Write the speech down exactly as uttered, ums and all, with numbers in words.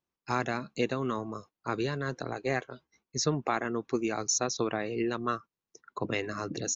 Ara era un home, havia anat a la guerra, i son pare no podia alçar sobre ell la mà, com en altres.